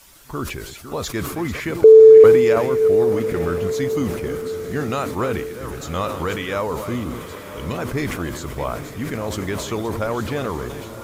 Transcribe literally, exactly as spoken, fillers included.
Purchase plus get free shipping. Ready Hour four-week emergency food kits. You're not ready if it's not Ready Hour Foods. At My Patriot Supply, you can also get solar power generators,